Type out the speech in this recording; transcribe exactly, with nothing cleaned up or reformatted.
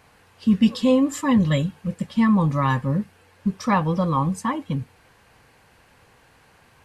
He became friendly with the camel driver who traveled alongside him.